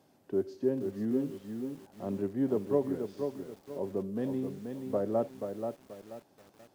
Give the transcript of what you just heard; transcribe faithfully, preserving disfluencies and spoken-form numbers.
to exchange views and review the progress of the many bilateral